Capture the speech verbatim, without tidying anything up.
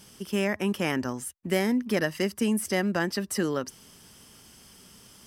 care and candles. Then get a fifteen stem bunch of tulips.